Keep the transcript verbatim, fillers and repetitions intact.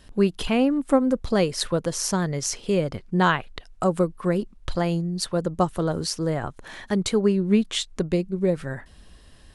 We came from the place where the sun is hid at night, over great plains where the buffaloes live, until we reached the big river.